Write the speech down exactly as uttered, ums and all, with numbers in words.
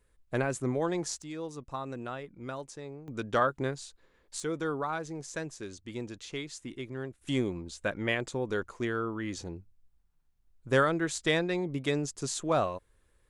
And as the morning steals upon the night, melting the darkness, so their rising senses begin to chase the ignorant fumes that mantle their clearer reason. Their understanding begins to swell,